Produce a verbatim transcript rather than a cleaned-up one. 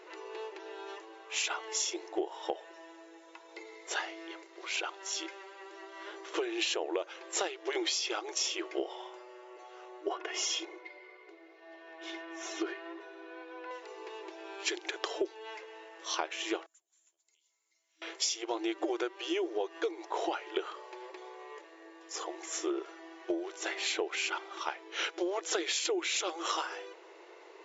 伤心过后再也不伤心，分手了再不用想起我，我的心已碎。忍着痛还是要祝福你，希望你过得比我更快乐，从此不再受伤害，不再受伤害。